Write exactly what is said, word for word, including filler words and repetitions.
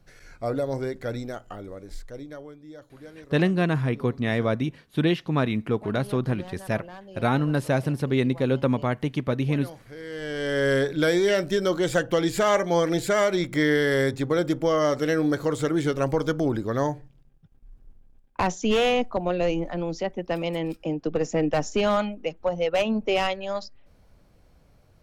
Hablamos de Karina Álvarez. Karina, buen día. Telangana high court న్యాయవాది సురేష్ కుమార్ ఇంట్లో కూడా సోదాలు చేశారు. రానున్న శాసనసభ ఎన్నికల్లో తమ పార్టీకి పదిహేను La idea entiendo que es actualizar, modernizar y que Chipoleti pueda tener un mejor servicio de transporte público, ¿no? Así es, como lo anunciaste también en, en tu presentación, después de veinte años